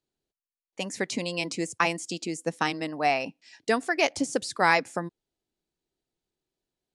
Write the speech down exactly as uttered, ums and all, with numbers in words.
Thanks for tuning into I Institute's The Feynman Way. Don't forget to subscribe for more.